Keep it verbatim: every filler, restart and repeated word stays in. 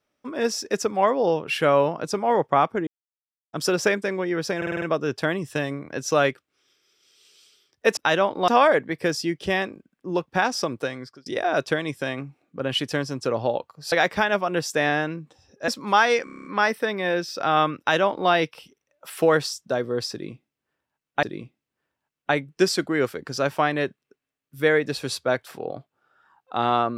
It's it's a Marvel show. It's a Marvel property. Um, so the same thing what you were saying about the attorney thing. It's like, it's I don't like it's hard because you can't look past some things. Because yeah, attorney thing, but then she turns into the Hulk. So like, I kind of understand. It's my my thing is um I don't like forced diversity. I, I disagree with it because I find it very disrespectful. Um,